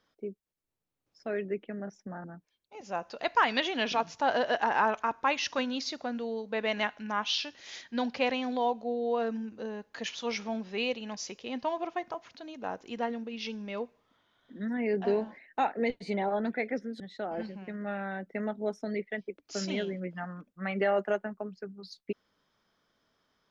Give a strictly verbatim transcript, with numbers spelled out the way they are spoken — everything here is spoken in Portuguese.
Tipo, só ir daqui a uma semana. Exato. Epá, imagina, já está, há, há, há pais que ao início, quando o bebê nasce, não querem logo um, uh, que as pessoas vão ver e não sei o quê, então aproveita a oportunidade e dá-lhe um beijinho meu. Não, eu dou. Uh, Ah, imagina, ela não quer que as outras, sei lá, a gente tem uhum. uma, tem uma relação diferente tipo, com a família. Sim. Imagina, a mãe dela trata-me como se eu fosse filho.